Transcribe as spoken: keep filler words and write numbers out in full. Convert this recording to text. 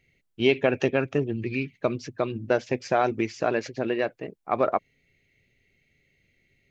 ये करते करते जिंदगी कम से कम दस एक साल बीस साल ऐसे चले जाते हैं। अब अब